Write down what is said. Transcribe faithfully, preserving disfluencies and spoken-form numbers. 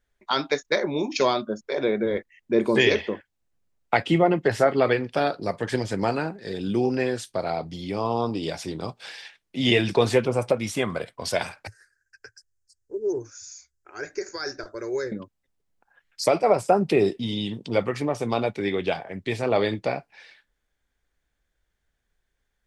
antes de, mucho antes de, de- de- del Sí. concierto. Aquí van a empezar la venta la próxima semana, el lunes para Beyond y así, ¿no? Y el concierto es hasta diciembre, o sea, Uf, ahora es que falta, pero bueno. falta bastante. Y la próxima semana te digo ya, empieza la venta.